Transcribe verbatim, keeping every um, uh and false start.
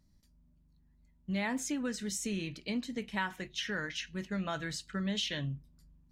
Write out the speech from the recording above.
Nancy was received into the Catholic Church with her mother's permission.